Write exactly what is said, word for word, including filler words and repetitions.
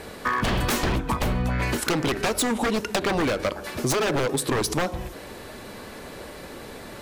В комплектацию входит аккумулятор, зарядное устройство,